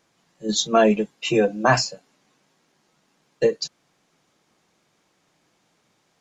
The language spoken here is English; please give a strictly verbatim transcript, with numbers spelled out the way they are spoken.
is made of pure matter. It